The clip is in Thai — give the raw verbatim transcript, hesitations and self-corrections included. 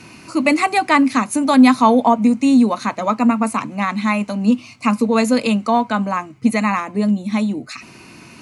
คือเป็นท่านเดียวกันค่ะซึ่งตอนนี้เขา off duty อยู่อะค่ะแต่ว่ากำลังประสานงานให้ตรงนี้ทาง supervisor เองก็กำลังพิจารณาเรื่องนี้ให้อยู่ค่ะ